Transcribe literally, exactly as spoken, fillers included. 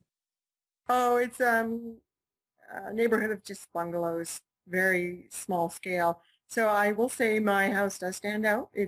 Oh, it's um, a neighborhood of just bungalows, very small scale. So I will say my house does stand out. It